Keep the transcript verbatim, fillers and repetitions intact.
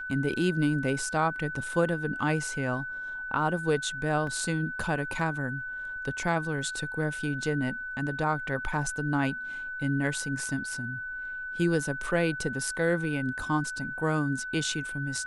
In the evening they stopped at the foot of an ice hill, out of which Bell soon cut a cavern. The travelers took refuge in it, and the doctor passed the night in nursing Simpson. He was a prey to the scurvy, and constant groans issued from his